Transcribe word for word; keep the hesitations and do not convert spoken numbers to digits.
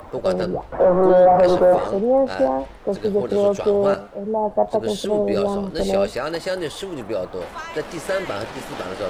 不管它攻还是防，哎，这个或者是转换，这个失误比较少。那小霞呢，相对失误就比较多，在第三版和第四版的时候